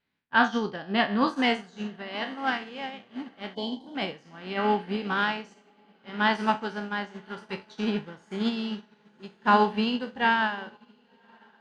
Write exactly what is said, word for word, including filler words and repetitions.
Ajuda, né, nos meses de inverno, aí é in é dentro mesmo, aí é ouvir mais é mais uma coisa mais introspectiva, assim, e ficar ouvindo pra